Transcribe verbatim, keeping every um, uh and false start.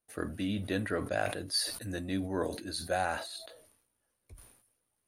For B. dendrobatids in the New World is vast.